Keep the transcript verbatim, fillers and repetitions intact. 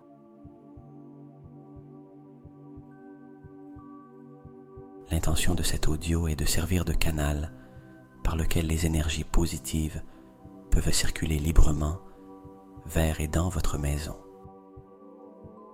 L'intention de cet audio est de servir de canal par lequel les énergies positives peuvent circuler librement vers et dans votre maison.